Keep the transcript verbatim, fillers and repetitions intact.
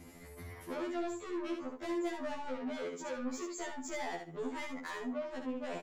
로저스의 국방장관님을 제오십삼 차 미한안보협의회